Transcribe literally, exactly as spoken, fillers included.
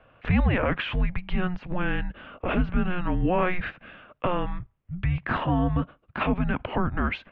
Family actually begins when a husband and a wife um, become covenant partners.